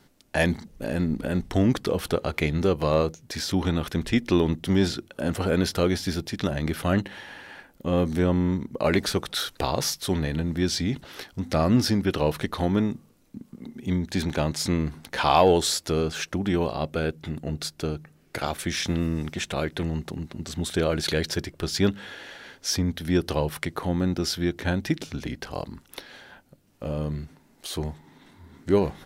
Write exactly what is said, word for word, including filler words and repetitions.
ein, ein, ein Punkt auf der Agenda war die Suche nach dem Titel. Und mir ist einfach eines Tages dieser Titel eingefallen. Wir haben alle gesagt, passt, so nennen wir sie. Und dann sind wir drauf gekommen, in diesem ganzen Chaos der Studioarbeiten und der grafischen Gestaltung, und, und, und das musste ja alles gleichzeitig passieren, sind wir drauf gekommen, dass wir kein Titellied haben. Ähm, so, ja,